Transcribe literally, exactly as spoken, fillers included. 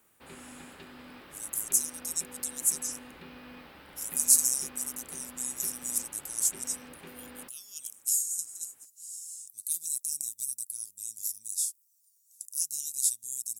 מכבי נתניה בין הדקה ארבעים וחמש עד הרגע שבו עדן